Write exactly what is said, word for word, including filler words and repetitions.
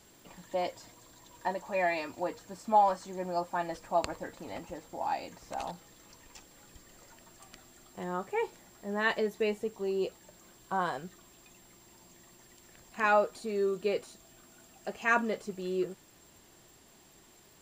to fit an aquarium, which the smallest you're going to be able to find is twelve or thirteen inches wide, so. Okay, and that is basically um, how to get a cabinet to be